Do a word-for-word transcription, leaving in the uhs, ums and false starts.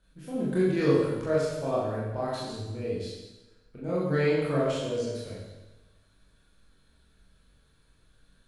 We found a good deal of compressed fodder and boxes of maize, but no grain crushed as expected.